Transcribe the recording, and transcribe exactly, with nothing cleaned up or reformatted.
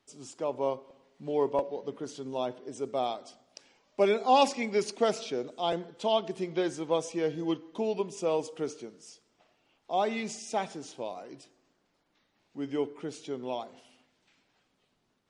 to discover more about what the Christian life is about. But in asking this question, I'm targeting those of us here who would call themselves Christians. Are you satisfied with your Christian life?